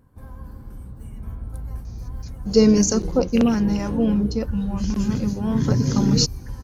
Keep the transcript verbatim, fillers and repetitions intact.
byemeza ko Imana yabumbye umuntu mu ibumba ikamushyira